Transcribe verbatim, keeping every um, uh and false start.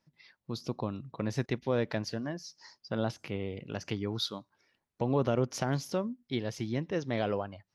justo con, con ese tipo de canciones son las que, las que yo uso. Pongo Darude Sandstorm y la siguiente es Megalovania.